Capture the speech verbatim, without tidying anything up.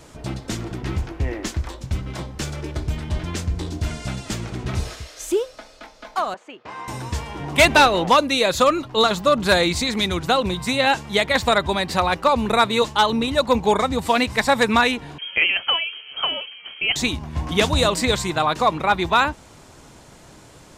Mm. Sí o sí? Què tal? Bon dia, són les dotze i sis minuts del migdia i a aquesta hora comença la Com Ràdio, el millor concurs radiofònic que s'ha fet mai. Sí, i avui el sí o sí de la Com Ràdio va...